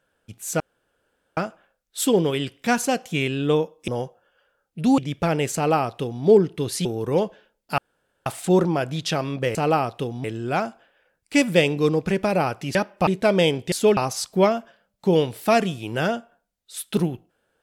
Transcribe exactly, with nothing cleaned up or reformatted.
pizza sono il casatiello e due di pane salato molto sicuro a forma di ciambella salato mella che vengono preparati appositamente solo a Pasqua con farina, strutto